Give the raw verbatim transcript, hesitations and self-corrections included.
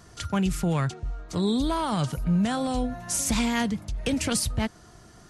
twenty-four. Love mellow, sad, introspective.